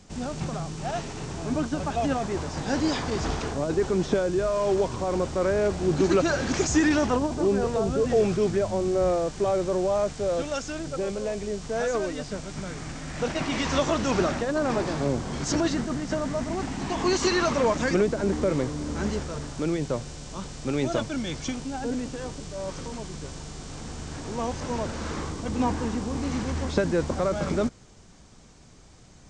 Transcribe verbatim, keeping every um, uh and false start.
من بعد طاحتي رابيضه هذه حكايتي وهذيك مشاليه ووخر من الطريق ودوبله قلت لك سيري لا ضربه ومدوبله اون فلاك دروات زي من الانجليز تاعي ولا شافت معايا درك كي جيت الاخر دوبله كاين انا ما كان تسمى جيت دوبليت انا بلا دروات خويا سيري لا دروات من وين انت عندك بيرمي عندي بيرمي من وين انت من وين انت انا بيرمي مشيت لنا عند اللي تاعي في الطوموبيل والله في الطوموبيل نحب نهبط نجيبو نجيبو واش دير تقرا تخدم